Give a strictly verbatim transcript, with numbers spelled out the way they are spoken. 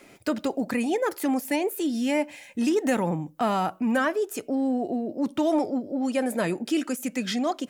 Тобто Україна в цьому сенсі є лідером а, навіть у, у, у тому, у, у, я не знаю, у кількості тих жінок,